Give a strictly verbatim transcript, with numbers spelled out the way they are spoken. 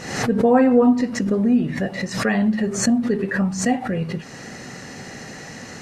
The boy wanted to believe that his friend had simply become separated.